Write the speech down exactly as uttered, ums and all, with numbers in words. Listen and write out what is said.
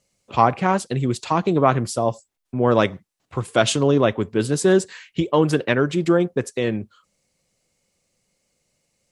podcast, and he was talking about himself more like professionally, like with businesses. He owns an energy drink that's in